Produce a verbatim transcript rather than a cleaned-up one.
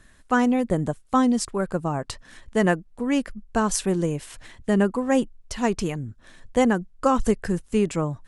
finer than the finest work of art, then a Greek bas-relief, then a great Titian, then a Gothic cathedral,